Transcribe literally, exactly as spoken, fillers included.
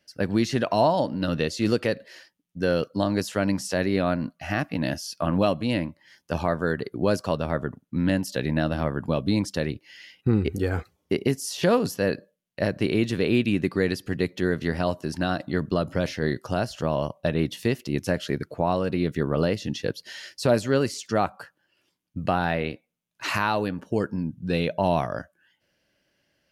Like we should all know this. You look at the longest running study on happiness, on well-being, the Harvard, it was called the Harvard Men's Study, now the Harvard Well-Being Study. Hmm, yeah. It, it shows that at the age of eighty, the greatest predictor of your health is not your blood pressure or your cholesterol at age fifty. It's actually the quality of your relationships. So I was really struck by how important they are.